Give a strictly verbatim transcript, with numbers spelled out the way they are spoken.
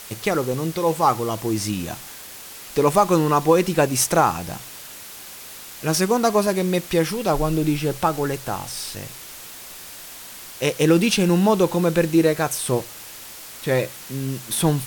È chiaro che non te lo fa con la poesia, te lo fa con una poetica di strada. La seconda cosa che mi è piaciuta quando dice pago le tasse, e, e lo dice in un modo come per dire cazzo, cioè son,